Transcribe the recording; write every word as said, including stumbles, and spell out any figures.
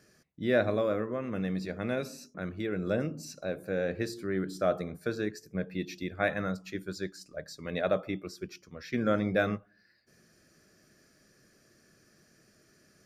Yeah, hello everyone. My name is Johannes. I'm here in Linz. I have a history with starting in physics, did my PhD in high energy physics, like so many other people, switched to machine learning then.